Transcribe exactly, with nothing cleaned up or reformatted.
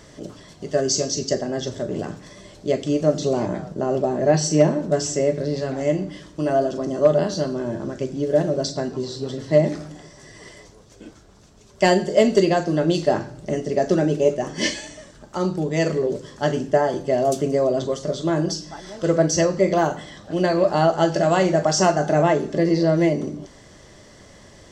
i tradicions sitgetanes Jofre Vilà. I aquí l'Alba Gràcia va ser precisament una de les guanyadores amb aquest llibre, No t'espantis, Josefé, que hem trigat una mica, hem trigat una miqueta en poder-lo editar i que el tingueu a les vostres mans, però penseu que, clar, el treball de passar de treball precisament